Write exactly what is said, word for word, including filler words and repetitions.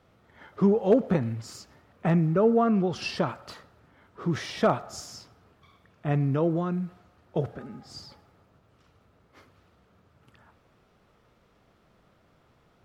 who opens and no one will shut, who shuts and no one opens.